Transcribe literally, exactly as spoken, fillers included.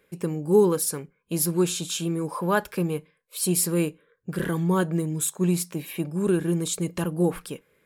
Этим голосом, извозчичьими ухватками, всей своей громадной мускулистой фигурой рыночной торговки.